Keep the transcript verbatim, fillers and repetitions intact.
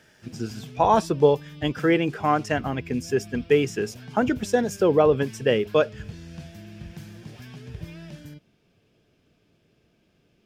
as possible and creating content on a consistent basis. one hundred percent is still relevant today, but